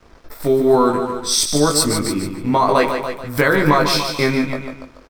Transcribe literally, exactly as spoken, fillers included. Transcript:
Ford sports movie, mo- like very much in